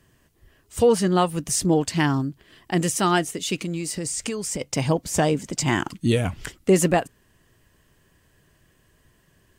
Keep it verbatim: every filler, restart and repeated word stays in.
falls in love with the small town and decides that she can use her skill set to help save the town. Yeah. There's about